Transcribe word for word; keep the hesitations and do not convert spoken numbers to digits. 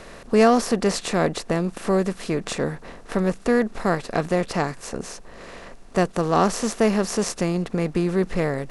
We also discharge them for the future from a third part of their taxes, that the losses they have sustained may be repaired,